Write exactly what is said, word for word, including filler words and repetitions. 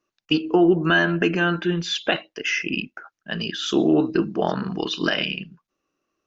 The old man began to inspect the sheep, and he saw the one was lame.